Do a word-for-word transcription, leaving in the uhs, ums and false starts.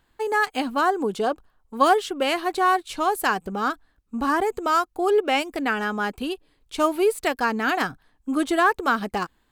આઈના અહેવાલ મુજબ વર્ષ બે હજાર છ સાતમાં ભારતમાં કુલ બેંક નાણાંમાંથી છવ્વીસ ટકા નાણાં ગુજરાતમાં હતા.